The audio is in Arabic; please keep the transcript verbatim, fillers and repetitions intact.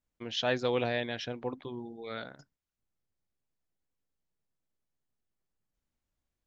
مش عايز اقولها يعني عشان برضو.